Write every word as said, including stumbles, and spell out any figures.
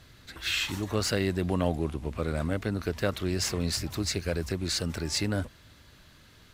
Și lucrul ăsta e de bun augur, după părerea mea, pentru că teatrul este o instituție care trebuie să întrețină